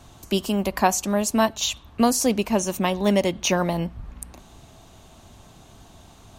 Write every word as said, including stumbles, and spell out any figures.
speaking to customers much, mostly because of my limited German.